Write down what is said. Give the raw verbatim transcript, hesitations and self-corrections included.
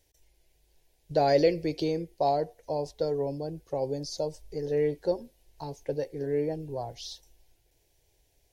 The island became part of the Roman province of Illyricum after the Illyrian Wars.